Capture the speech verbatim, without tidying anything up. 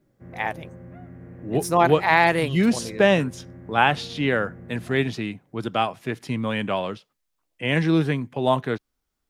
adding. It's not what adding. You spent last year in free agency was about fifteen million dollars. Andrew losing Polanco